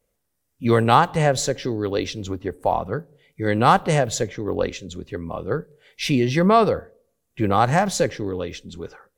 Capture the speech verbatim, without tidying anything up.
You are not to have sexual relations with your father. You are not to have sexual relations with your mother. She is your mother. Do not have sexual relations with her.